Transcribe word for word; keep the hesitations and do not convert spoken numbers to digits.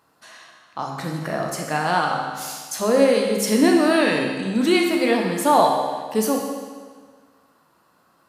아 그러니까요. 제가 저의 이 재능을 이 요리의 세계를 하면서 계속